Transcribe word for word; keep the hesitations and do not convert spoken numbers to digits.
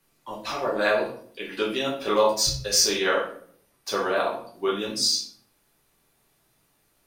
En parallèle, il devient pilote essayeur Tyrrell Williams.